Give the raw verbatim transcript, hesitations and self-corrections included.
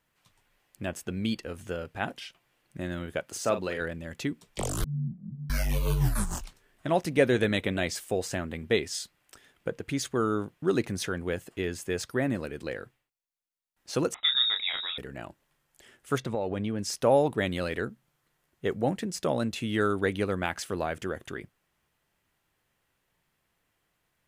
And that's the meat of the patch. And then we've got the sub layer in there too. And altogether they make a nice full sounding bass. But the piece we're really concerned with is this granulated layer. So let's later now. First of all, when you install Granulator, it won't install into your regular Max for Live directory.